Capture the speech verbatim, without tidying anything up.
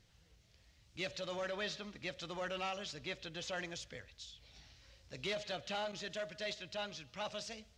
Gift of the word of wisdom, the gift of the word of knowledge, the gift of discerning of spirits, the gift of tongues, interpretation of tongues and prophecy,